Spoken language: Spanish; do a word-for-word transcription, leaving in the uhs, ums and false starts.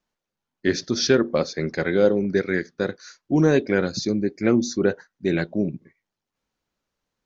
Estos sherpas se encargaron de redactar una declaración de clausura de la cumbre.